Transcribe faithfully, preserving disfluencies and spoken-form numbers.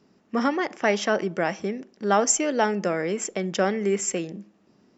Muhammad Faishal Ibrahim Lau Siew Lang Doris and John Le Cain